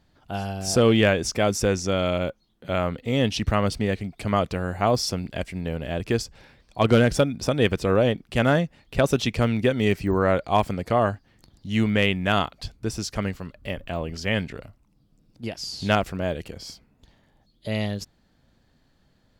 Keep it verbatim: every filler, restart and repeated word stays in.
Uh, so yeah, Scout says, uh, um, and she promised me I can come out to her house some afternoon. Atticus, I'll go next sun- Sunday if it's all right. Can I? Cal said she'd come get me if you were uh, off in the car. You may not. This is coming from Aunt Alexandra. Yes. Not from Atticus. And